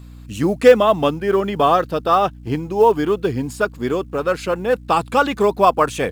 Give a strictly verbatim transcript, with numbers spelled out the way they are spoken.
યુ.કે.માં મંદિરોની બહાર થતા હિન્દુઓ વિરુદ્ધ હિંસક વિરોધ પ્રદર્શનને તાત્કાલિક રોકવા પડશે.